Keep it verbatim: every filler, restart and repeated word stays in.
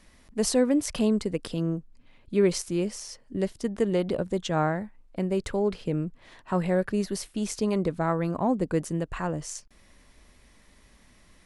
The servants came to the king. Eurystheus lifted the lid of the jar, and they told him how Heracles was feasting and devouring all the goods in the palace.